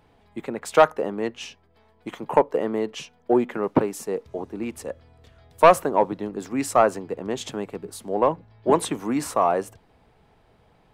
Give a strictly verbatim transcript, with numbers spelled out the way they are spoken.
You can extract the image, you can crop the image, or you can replace it or delete it. First thing I'll be doing is resizing the image to make it a bit smaller. Once you've resized,